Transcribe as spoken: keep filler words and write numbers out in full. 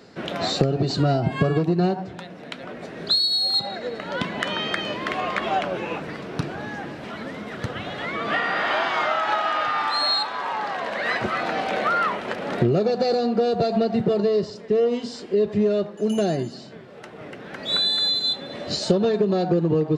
सर्भिसमा प्रगतिनाथ लगातार अंक बागमती प्रदेश तेईस एफिएफ उन्नाइस समय को माग गर्नुभएको